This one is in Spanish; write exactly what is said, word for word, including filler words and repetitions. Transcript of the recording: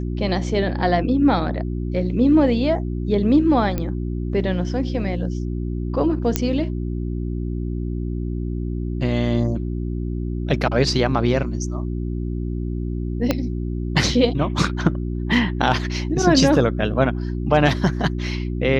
que nacieron a la misma hora, el mismo día y el mismo año, pero no son gemelos. ¿Cómo es posible? Eh, el caballo se llama Viernes, ¿no? ¿Qué? ¿No? Ah, es no, un chiste no. local. Bueno, bueno eh,